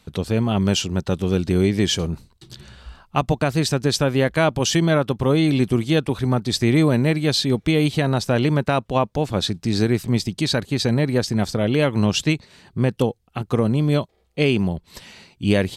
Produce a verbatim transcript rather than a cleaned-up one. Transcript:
το θέμα αμέσως μετά το δελτίο ειδήσεων. Αποκαθίσταται σταδιακά από σήμερα το πρωί η λειτουργία του χρηματιστηρίου ενέργειας, η οποία είχε ανασταλεί μετά από απόφαση της Ρυθμιστικής Αρχής Ενέργειας στην Αυστραλία, γνωστή με το ακρονίμιο έι έιμ ο. Η αρχή